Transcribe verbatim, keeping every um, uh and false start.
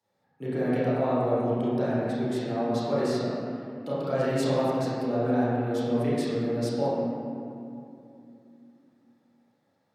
Nykyään ketä vaan voi muuttua tähdeksi yksinä omassa kodissaan. Totta kai se iso lafka sitten tulee myöhemmin, jos ne on fiksuja, niin ne spot